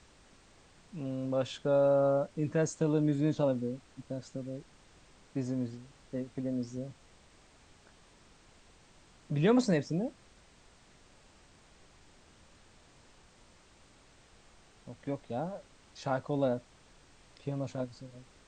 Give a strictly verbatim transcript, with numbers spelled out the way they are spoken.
Hmm, başka Interstellar müziğini çalabilirim. Interstellar dizimizi, şey, filmimizi. Biliyor musun hepsini? Yok yok ya. Şarkı olarak. Piyano şarkısı olarak.